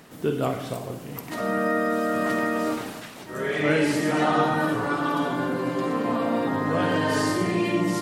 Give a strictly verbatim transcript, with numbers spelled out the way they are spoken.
The doxology. Praise God.